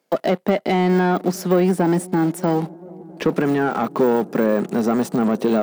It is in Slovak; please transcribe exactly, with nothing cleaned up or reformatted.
é pé en u svojich zamestnancov. Čo pre mňa ako pre zamestnávateľa